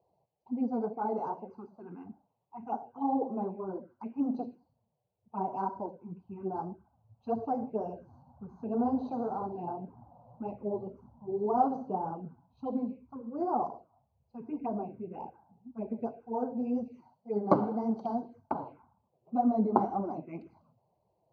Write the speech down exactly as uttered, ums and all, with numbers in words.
These are the fried apples with cinnamon. I thought, oh my word, I can just buy apples and can them just like this with cinnamon and sugar on them. My oldest loves them. She'll be thrilled. So I think I might do that. I picked up four of these. They're ninety-nine cents. But I'm going to do my own, I think.